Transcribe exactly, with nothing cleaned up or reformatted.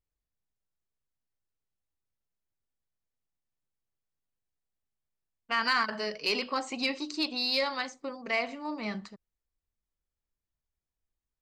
Danada, ele conseguiu o que queria, mas por um breve momento.